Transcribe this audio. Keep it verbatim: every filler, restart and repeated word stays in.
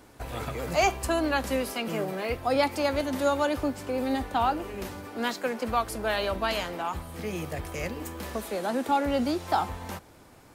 etthundratusen kronor. Och Hjärte, jag vet att du har varit sjukskriven ett tag. När ska du tillbaka och börja jobba igen då? Fredag kväll. På fredag. Hur tar du det dit då?